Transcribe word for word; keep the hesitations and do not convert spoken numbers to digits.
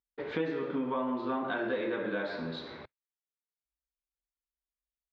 Facebook ünvanımızdan əldə edə bilərsiniz.